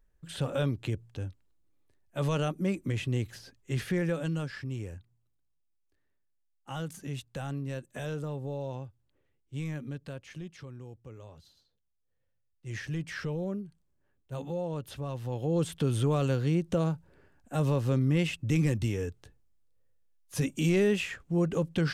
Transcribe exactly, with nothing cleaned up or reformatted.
so umkippte. Aber das merkt mich nix. Ich fiel ja in der Schnee. Als ich dann jetzt älter war, ging es mit der Schlittschuhlope los. Die Schlittschuhe, da waren zwar verroste Soaleriter, aber für mich Dinge diet. Zuerst wurde auf der